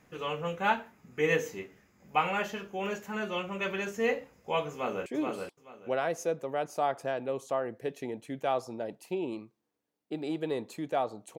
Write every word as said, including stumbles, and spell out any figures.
জনসংখ্যা বেড়েছে। বাংলাদেশের কোন স্থানে জনসংখ্যা বেড়েছে? Cox's Bazar. When I said the Red Sox had no starting pitching in two thousand nineteen, and even in two thousand twenty